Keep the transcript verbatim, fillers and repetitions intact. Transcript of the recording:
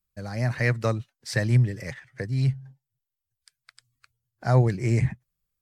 العيان هيفضل سليم للاخر. فدي اول ايه